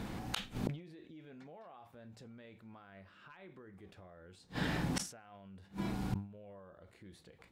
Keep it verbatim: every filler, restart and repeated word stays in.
use it even more often to make my hybrid guitars sound more acoustic.